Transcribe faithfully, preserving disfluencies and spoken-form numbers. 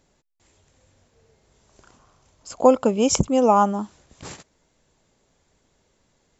сколько весит милана